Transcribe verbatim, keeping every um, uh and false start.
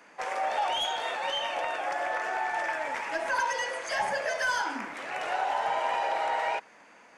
The fabulous Jessica Dunn.